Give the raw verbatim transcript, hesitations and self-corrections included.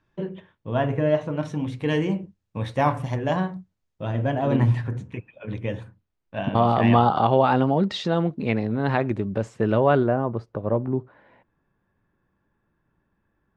وبعد كده يحصل نفس المشكلة دي ومش هتعرف تحلها، وهيبان قوي ان انت كنت بتكذب قبل كده. فمش ما ما عارف. هو انا ما قلتش ان انا ممكن يعني ان انا هكذب، بس اللي هو اللي انا بستغرب له